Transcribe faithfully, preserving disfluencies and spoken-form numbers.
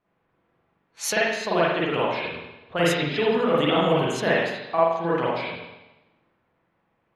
Sex-selective adoption, placing children of the unwanted sex up for adoption.